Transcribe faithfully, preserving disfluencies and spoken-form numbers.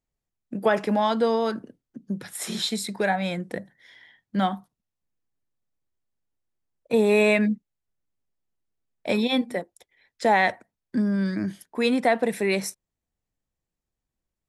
In qualche modo impazzisci sicuramente, no? E, e niente, cioè, mm, quindi te preferiresti